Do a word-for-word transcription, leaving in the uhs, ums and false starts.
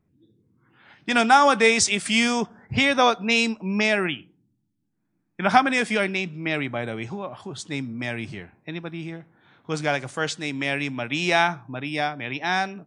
You know, nowadays, if you hear the name Mary, you know, how many of you are named Mary, by the way? Who, who's named Mary here? Anybody here? Who's got like a first name Mary? Maria, Maria, Mary Ann,